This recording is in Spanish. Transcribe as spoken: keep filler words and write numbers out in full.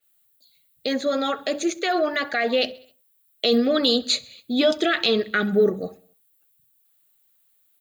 En su honor existe una calle en Múnich y otra en Hamburgo.